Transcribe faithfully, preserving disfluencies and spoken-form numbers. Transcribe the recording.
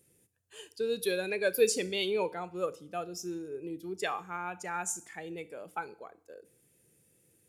就是觉得那个最前面，因为我刚刚不是有提到，就是女主角她家是开那个饭馆的，